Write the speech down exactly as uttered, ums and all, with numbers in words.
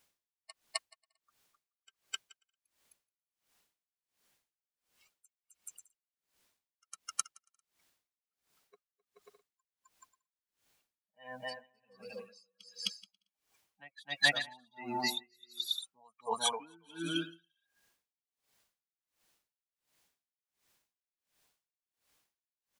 And next, next, next,